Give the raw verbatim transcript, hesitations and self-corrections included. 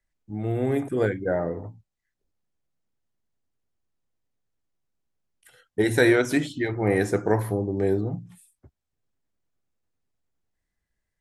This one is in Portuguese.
Muito legal. Esse aí eu assisti, eu conheço, é profundo mesmo.